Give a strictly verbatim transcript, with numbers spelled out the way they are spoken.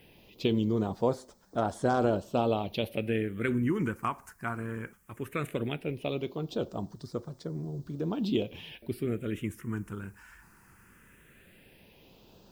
Ce minune a fost! Aseară, sala aceasta de reuniuni, de fapt, care a fost transformată în sală de concert. Am putut să facem un pic de magie cu sunetele și instrumentele.